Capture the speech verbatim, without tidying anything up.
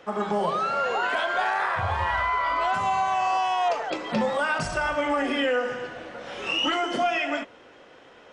Boy. Come back! The last time we were here, we were playing with